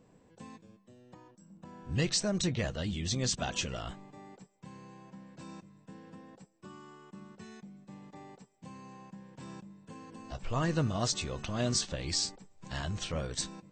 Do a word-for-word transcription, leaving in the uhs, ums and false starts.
Mix them together using a spatula. Apply the mask to your client's face and throat.